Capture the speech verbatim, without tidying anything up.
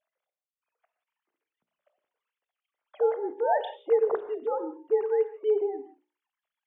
Первый сезон, первая серия.